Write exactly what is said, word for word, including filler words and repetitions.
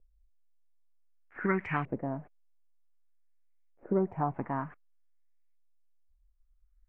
Protophaga. Protophaga.